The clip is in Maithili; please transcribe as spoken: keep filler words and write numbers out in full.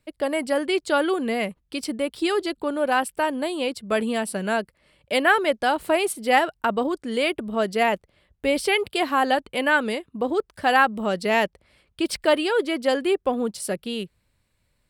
कने जल्दी चलू ने, किछु देखियौ जे कोनो रास्ता नहि अछि बढ़िआँ सनक, एनामे तँ फँसि जायब आ बहुत लेट भऽ जायत, पेशेंट के हालत एनामे बहुत खराब भऽ जायत, किछु करियौ जे जल्दी पहुँच सकी।